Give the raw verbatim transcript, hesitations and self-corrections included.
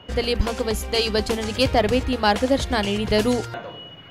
ಭಾಗವಹಿಸಿದ ಯುವಜನರಿಗೆ ತರಬೇತಿ ಮಾರ್ಗದರ್ಶನ ನೀಡಿದರು.